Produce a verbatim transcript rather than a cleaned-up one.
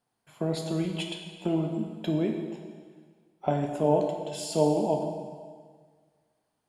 first reached through to it, I thought the soul